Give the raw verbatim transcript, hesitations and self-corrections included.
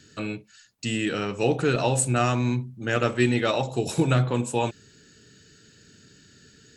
die äh, Vocal-Aufnahmen mehr oder weniger auch Corona-konform.